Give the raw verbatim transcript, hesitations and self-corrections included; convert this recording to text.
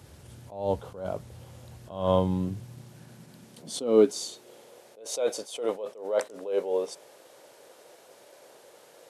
all crap. Um, so it's, in a sense, it's sort of what the record label is